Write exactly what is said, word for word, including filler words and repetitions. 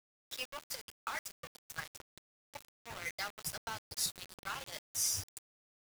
He wrote an article to fight for that was about to swing riots.